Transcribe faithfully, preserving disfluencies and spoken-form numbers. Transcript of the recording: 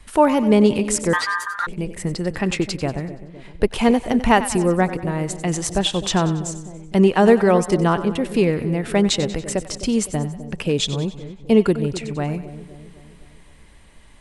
Four had many excursions picnics into the country together, but Kenneth and Patsy were recognized as special chums, and the other girls did not interfere in their friendship except to tease them, occasionally, in a good-natured way.